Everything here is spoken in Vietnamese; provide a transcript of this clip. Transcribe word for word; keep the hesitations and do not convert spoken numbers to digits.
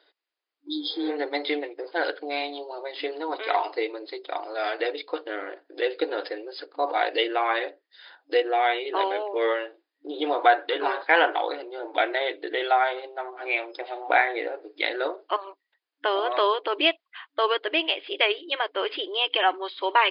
mainstream là mainstream mình cũng khá là ít nghe, nhưng mà mainstream nếu mà chọn thì mình sẽ chọn là David Kushner. David Kushner thì nó sẽ có bài Daylight, Daylight là oh. bài Burn, nhưng mà bài Daylight oh. khá là nổi, hình như là bài này Daylight năm hai không hai ba gì đó được giải lớn. Oh. Tớ, oh. tớ, tớ biết, tớ, tớ biết nghệ sĩ đấy, nhưng mà tớ chỉ nghe kiểu là một số bài